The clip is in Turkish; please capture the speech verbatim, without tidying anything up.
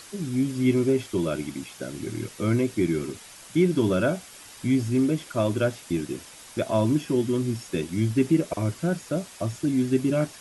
yüz yirmi beş dolar gibi işlem görüyor. Örnek veriyorum. bir dolara yüz yirmi beş kaldıraç girdi ve almış olduğun hisse yüzde bir artarsa aslında yüzde bir artık